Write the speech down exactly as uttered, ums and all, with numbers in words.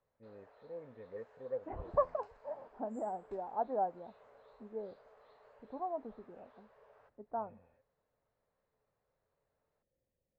네, 프로인데 뭘 프로라고 그러지? 아니야, 그냥 아직 아니야. 이게 드라마 도시기라고. 일단